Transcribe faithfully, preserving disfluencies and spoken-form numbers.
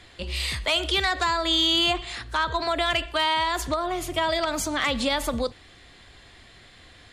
Thank you Natali. Kak, aku mau dong request, boleh sekali langsung aja sebut